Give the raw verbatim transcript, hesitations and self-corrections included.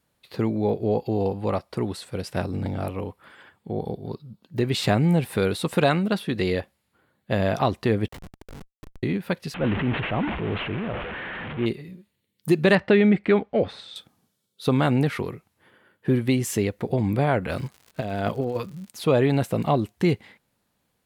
tro och, och, och våra trosföreställningar och, och, och det vi känner för, så förändras ju det eh, alltid över tid. Det är ju faktiskt väldigt intressant att se. Vi, det berättar ju mycket om oss som människor, hur vi ser på omvärlden. Eh, och så är det ju nästan alltid